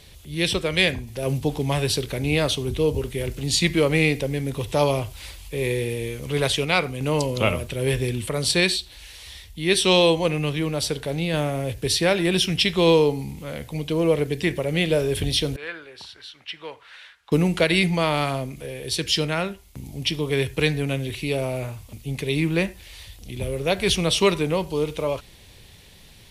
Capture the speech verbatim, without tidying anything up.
Y eso también da un poco más de cercanía, sobre todo porque al principio a mí también me costaba eh, relacionarme, ¿no? Claro. A través del francés. Y eso, bueno, nos dio una cercanía especial. Y él es un chico, eh, como te vuelvo a repetir, para mí la definición de él es, es un chico con un carisma eh, excepcional, un chico que desprende una energía increíble. Y la verdad que es una suerte, ¿no? Poder trabajar.